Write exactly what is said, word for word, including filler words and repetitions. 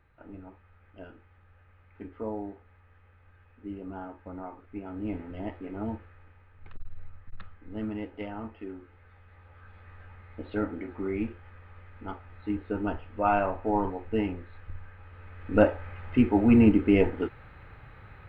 you know, uh, control the amount of pornography on the internet, you know, limit it down to a certain degree, not see so much vile, horrible things. But people, we need to be able to